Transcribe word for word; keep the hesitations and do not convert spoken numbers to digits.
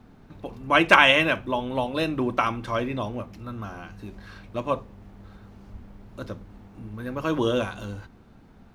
ไว้ใจให้แบบลองลองเล่นดูตามช้อยที่น้องแบบนั่นมาคือแล้วพอแต่มันยังไม่ค่อยเวิร์กอ่ะเออ